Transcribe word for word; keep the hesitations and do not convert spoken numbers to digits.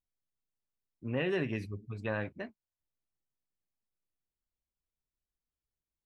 Nereleri geziyorsunuz genellikle?